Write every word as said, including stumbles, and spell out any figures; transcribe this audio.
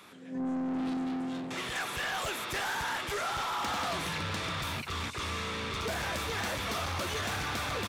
Philistine rules. This is for you.